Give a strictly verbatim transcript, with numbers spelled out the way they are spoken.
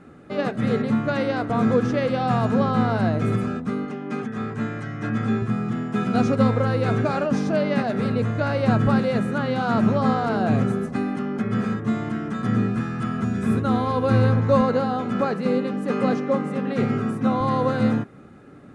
Felipe Caia, Banco Cheia, власть. Наша добрая, хорошая, великая, полезная власть. С Новым годом поделимся клочком земли. С Новым